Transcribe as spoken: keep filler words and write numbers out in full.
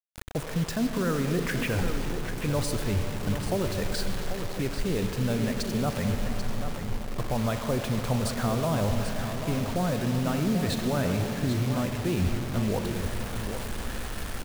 Of contemporary literature, philosophy, and politics, he appeared to know next to nothing. Upon my quoting Thomas Carlyle, he inquired in the naivest way who he might be and what